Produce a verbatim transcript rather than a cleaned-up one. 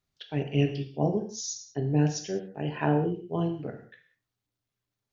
by Andy Wallace and mastered by Howie Weinberg.